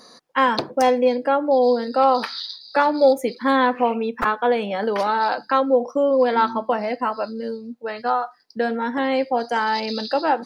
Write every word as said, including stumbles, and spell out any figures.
อะแวนเรียน เก้า โมง งั้นก็ เก้า โมง สิบห้า พอมีพัก อะไรอย่างเงี้ย หรือว่า เก้า โมงครึ่ง เวลาเขาปล่อยให้พักแป๊บหนึ่ง แวนก็เดินมาให้ พอใจ มันก็แบบ